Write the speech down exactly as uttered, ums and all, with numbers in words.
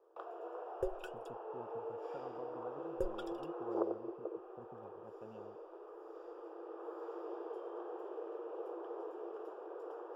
انت بت- كنت هتشتغل برضه بدري زي ما انت قلت، ولا ممكن كنت تركز على حاجات تانية؟